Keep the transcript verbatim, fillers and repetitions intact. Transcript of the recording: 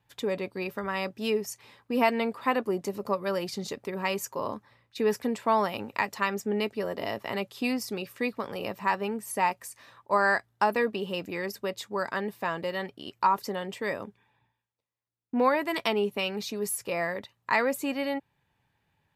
to a degree for my abuse. We had an incredibly difficult relationship through high school. She was controlling, at times manipulative, and accused me frequently of having sex or other behaviors which were unfounded and often untrue. More than anything, she was scared. I receded in